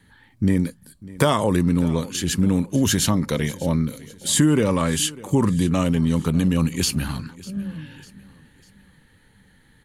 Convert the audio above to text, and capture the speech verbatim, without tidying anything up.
niin tämä oli minulla, siis minun uusi sankari on syyrialais-kurdinainen, jonka nimi on Ismihan.